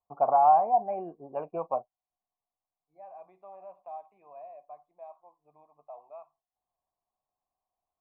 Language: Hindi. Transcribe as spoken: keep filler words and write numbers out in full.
कर रहा है या नहीं लड़कियों पर? यार अभी तो मेरा स्टार्ट ही हुआ है, बाकी मैं आपको जरूर बताऊंगा।